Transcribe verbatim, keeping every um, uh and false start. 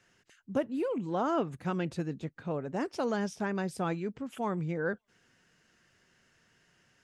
But you love coming to the Dakota. That's the last time I saw you perform here.